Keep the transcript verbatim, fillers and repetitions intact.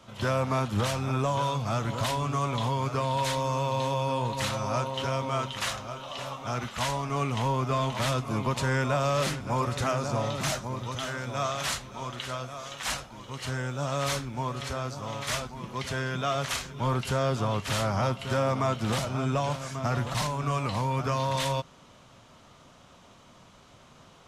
قدمت والله ارکان الهدى تقدمت ارکان الهدى قد قتل المرتضى قتل المرتضى قتل المرتضى قتل المرتضى تهدمت والله ارکان الهدى